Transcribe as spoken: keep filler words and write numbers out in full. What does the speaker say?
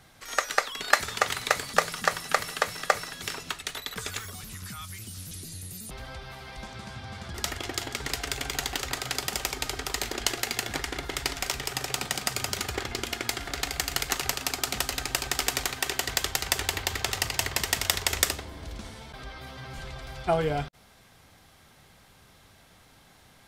Hell yeah.